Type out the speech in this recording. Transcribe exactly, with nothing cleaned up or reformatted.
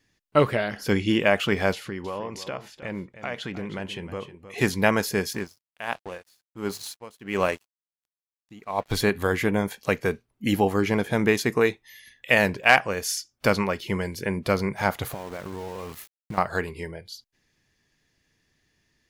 Okay. So he actually has free will free and stuff. stuff. And, and I actually didn't, I actually mention, didn't mention, but his nemesis is Atlas, who is supposed to be like the opposite version of, like the evil version of him, basically. And Atlas doesn't like humans and doesn't have to follow that rule of not hurting humans.